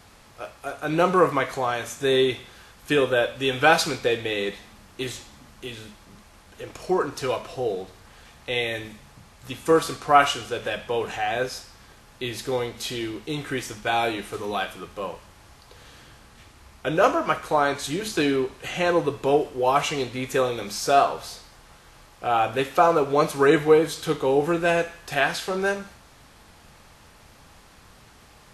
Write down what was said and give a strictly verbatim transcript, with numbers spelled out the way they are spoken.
a, a number of my clients, they feel that the investment they made is is important to uphold, and the first impressions that that boat has is going to increase the value for the life of the boat. A number of my clients used to handle the boat washing and detailing themselves. Uh, they found that once Rave Waves took over that task from them,